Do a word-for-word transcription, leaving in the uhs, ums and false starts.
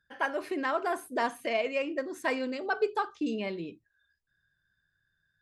Tá no final da, da série e ainda não saiu nenhuma bitoquinha ali.